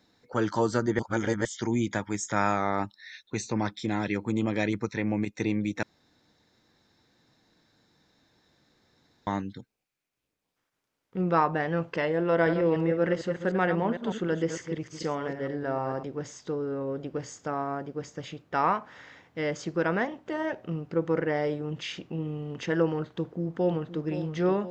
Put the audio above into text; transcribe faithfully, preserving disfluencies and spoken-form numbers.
qualcosa deve aver istruita questa, questo macchinario, quindi magari potremmo mettere in vita quanto. Va bene, ok. Allora io mi vorrei soffermare molto sulla descrizione del- di questo- di questa, di questa città. Eh, sicuramente mm, proporrei un, ci- un cielo molto cupo, molto grigio,